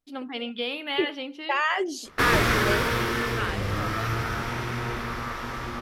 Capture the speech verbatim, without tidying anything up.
Não tem ninguém, né? A gente... Age, age, né?